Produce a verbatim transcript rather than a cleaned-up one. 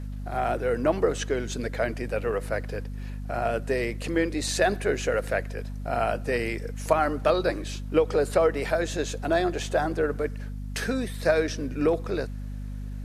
Uh, there are a number of schools in the county that are affected. Uh, the community centres are affected. Uh, the farm buildings, local authority houses, and I understand there are about two thousand local